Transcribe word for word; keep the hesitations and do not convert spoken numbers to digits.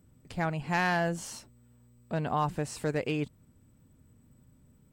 county has an office for the age